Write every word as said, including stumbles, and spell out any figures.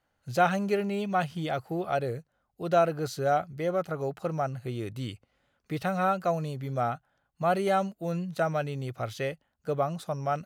जाहांगीरनि माही आखु आरो उदार गोसोआ बे बाथ्राखौ फोरमान होयो दि बिथांहा गावनि बिमा मारियाम-उज-जामानीनि फारसे गोबां सनमान